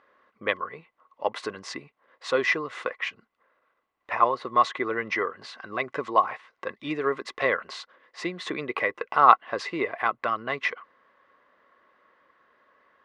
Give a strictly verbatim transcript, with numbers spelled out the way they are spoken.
memory, obstinacy, social affection, powers of muscular endurance, and length of life than either of its parents seems to indicate that art has here outdone nature.